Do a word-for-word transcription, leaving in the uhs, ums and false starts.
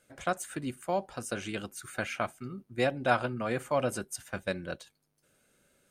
Platz für die Vorpassagiere zu verschaffen, werden darin neue Vordersitze verwendet.